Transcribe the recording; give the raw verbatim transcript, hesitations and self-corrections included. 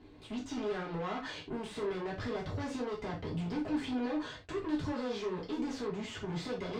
huit il y a un mois, une semaine après la troisième étape du déconfinement, toute notre région est descendue sous le seuil d'alerte.